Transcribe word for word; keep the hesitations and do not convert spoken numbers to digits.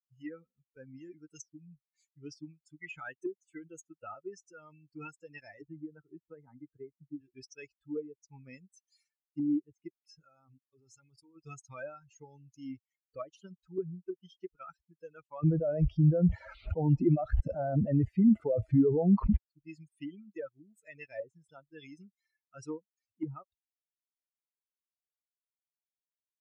hier bei mir über das Zoom, über Zoom zugeschaltet. Schön, dass du da bist. Du hast eine Reise hier nach Österreich angetreten, diese Österreich-Tour jetzt im Moment. Die, es gibt, also sagen wir so, du hast heuer schon die Deutschland-Tour hinter dich gebracht mit deiner Frau und mit euren Kindern und ihr macht ähm, eine Filmvorführung zu diesem Film, Der Ruf, eine Reise ins Land der Riesen. Also ihr habt